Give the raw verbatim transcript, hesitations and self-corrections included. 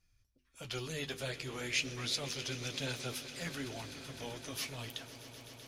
A delayed evacuation resulted in the death of everyone aboard the flight.